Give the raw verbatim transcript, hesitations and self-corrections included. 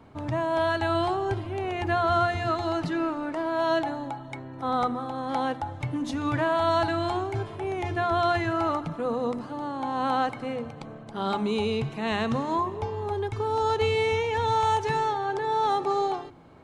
আমার জুড়ালো হৃদয় প্রভাতে আমি কেমন